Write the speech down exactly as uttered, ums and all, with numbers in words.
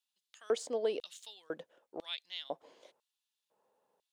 personally afford right now.